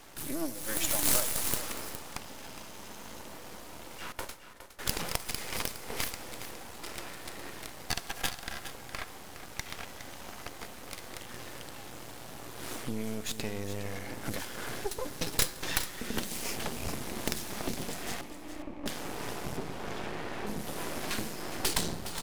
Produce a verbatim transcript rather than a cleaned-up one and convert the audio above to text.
You don't have a very strong bow. You stay there. Okay.